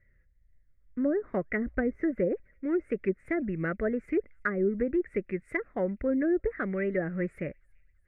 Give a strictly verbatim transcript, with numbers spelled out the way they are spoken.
মই সকাহ পাইছোঁ যে মোৰ চিকিৎসা বীমা পলিচীত আয়ুৰ্বেদিক চিকিৎসা সম্পূৰ্ণৰূপে সামৰি লোৱা হৈছে।